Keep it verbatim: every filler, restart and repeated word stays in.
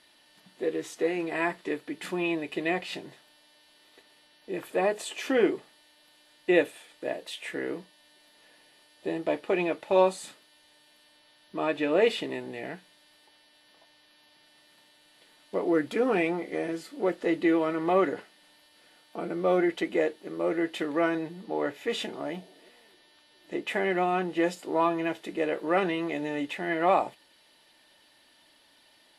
that is staying active between the connection. If that's true, if that's true, then by putting a pulse modulation in there, what we're doing is what they do on a motor. On a motor, to get the motor to run more efficiently, they turn it on just long enough to get it running, and then they turn it off.